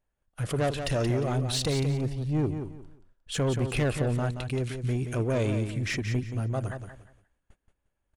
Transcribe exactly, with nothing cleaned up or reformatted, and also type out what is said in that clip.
I forgot to tell you I'm staying with you, so be careful not to give me away if you should meet my mother.